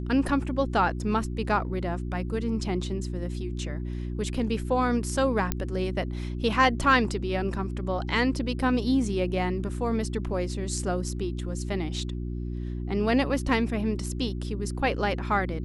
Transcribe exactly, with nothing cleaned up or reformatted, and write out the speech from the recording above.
Uncomfortable thoughts must be got rid of by good intentions for the future, which can be formed so rapidly that he had time to be uncomfortable and to become easy again before Mister Poyser's slow speech was finished. And when it was time for him to speak, he was quite light-hearted,